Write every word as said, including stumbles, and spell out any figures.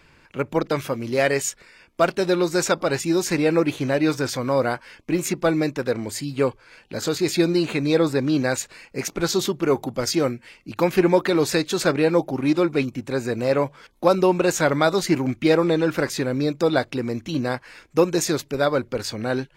Reportan familiares. Parte de los desaparecidos serían originarios de Sonora, principalmente de Hermosillo. La Asociación de Ingenieros de Minas expresó su preocupación y confirmó que los hechos habrían ocurrido el veintitrés de enero, cuando hombres armados irrumpieron en el fraccionamiento La Clementina, donde se hospedaba el personal.